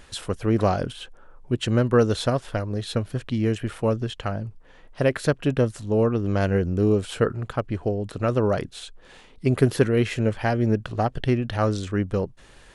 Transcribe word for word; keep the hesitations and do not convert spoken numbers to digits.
is for three lives, which a member of the South family some fifty years before this time had accepted of the lord of the manor in lieu of certain copyholds and other rights, in consideration of having the dilapidated houses rebuilt.